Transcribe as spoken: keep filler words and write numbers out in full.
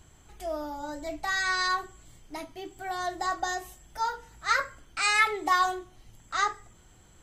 To the town, the people on the bus go up and down, up